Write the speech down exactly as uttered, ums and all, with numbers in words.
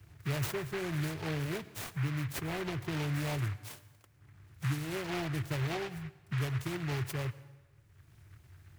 והספר נאורות במצרים הקולוניאלית. יראה אור בקרוב, גם כן בהוצאת